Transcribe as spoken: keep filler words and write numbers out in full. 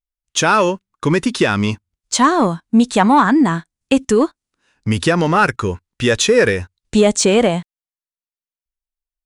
Ciao, come ti chiami? Ciao, mi chiamo Anna. E tu? Mi chiamo Marco. Piacere. Piacere.